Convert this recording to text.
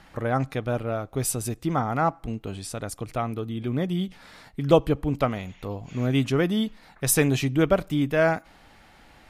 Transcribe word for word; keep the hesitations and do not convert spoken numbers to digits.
anche per questa settimana, appunto ci state ascoltando di lunedì, il doppio appuntamento lunedì giovedì, essendoci due partite